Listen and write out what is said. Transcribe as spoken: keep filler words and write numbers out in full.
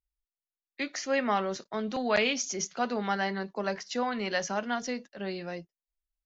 Üks võimalus on tuua Eestist kaduma läinud kollektsioonile sarnaseid rõivaid.